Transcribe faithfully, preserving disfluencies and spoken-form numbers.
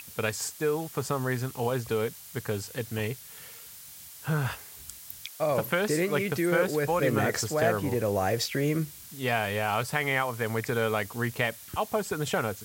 but I still, for some reason, always do it because it's me. Oh, the first, didn't like, you do it with the Next Web? You did a live stream? Yeah, yeah. I was hanging out with them. We did a like recap. I'll post it in the show notes.